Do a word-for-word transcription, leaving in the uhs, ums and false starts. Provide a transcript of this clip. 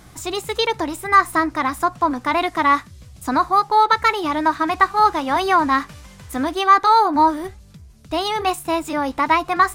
知りすぎるとリスナーさんからそっぽ向かれるから、その方向ばかりやるのはめた方が良いような。紬はどう思う？っていうメッセージをいただいてます。